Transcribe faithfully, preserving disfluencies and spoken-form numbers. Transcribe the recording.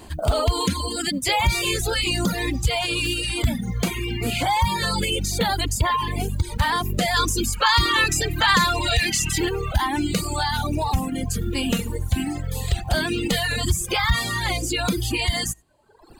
Oh, the days we were dating, we held each other tight. I felt some sparks and fireworks too. I knew I wanted to be with you under the skies, your kiss.